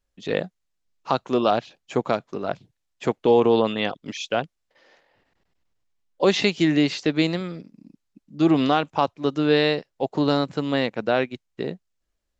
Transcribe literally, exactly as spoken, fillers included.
Hocaya. Haklılar, çok haklılar. Çok doğru olanı yapmışlar. O şekilde işte benim durumlar patladı ve okuldan atılmaya kadar gitti.